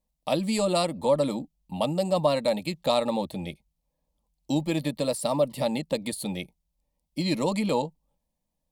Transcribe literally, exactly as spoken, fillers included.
alveolar గోడలు మందంగా మారడానికి కారణమవుతుంది, ఊపిరితిత్తుల సామర్థ్యాన్ని తగ్గిస్తుంది, ఇది రోగిలో